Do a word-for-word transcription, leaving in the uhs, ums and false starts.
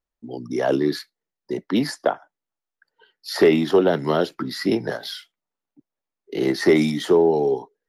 mundiales de pista. Se hizo las nuevas piscinas, eh, se hizo